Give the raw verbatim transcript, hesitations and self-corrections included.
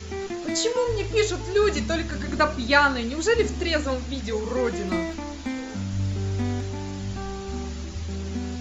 Почему мне пишут люди только когда пьяные? Неужели в трезвом виде уродина?